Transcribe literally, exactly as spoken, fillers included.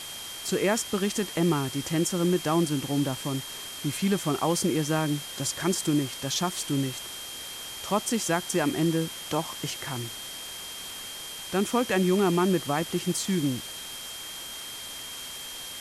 Zuerst berichtet Emma, die Tänzerin mit Down-Syndrom, davon, wie viele von außen ihr sagen, das kannst du nicht, das schaffst du nicht. Trotzig sagt sie am Ende, doch, ich kann. Dann folgt ein junger Mann mit weiblichen Zügen.